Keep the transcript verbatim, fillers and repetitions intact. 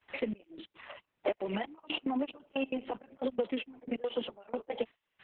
Επομένως, νομίζω ότι θα πρέπει να το κρατήσουμε σε σοβαρότητα και